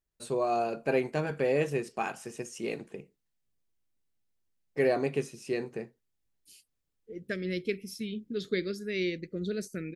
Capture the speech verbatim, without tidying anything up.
o a treinta F P S, parce, se siente. Créame que se siente. Eh, también hay que ver que sí, los juegos de, de consola están